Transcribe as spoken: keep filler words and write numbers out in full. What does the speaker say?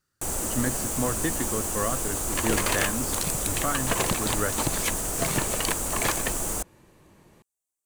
which makes it more difficult for others to build dams and find good refuge.